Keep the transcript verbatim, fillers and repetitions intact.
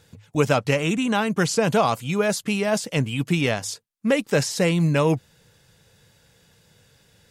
with up to eighty-nine percent off U S P S and U P S. Make the same no